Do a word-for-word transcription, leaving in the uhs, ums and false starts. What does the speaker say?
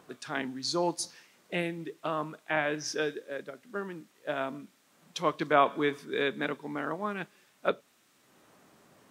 the time results. And um, as uh, uh, Doctor Berman um, talked about with uh, medical marijuana, uh,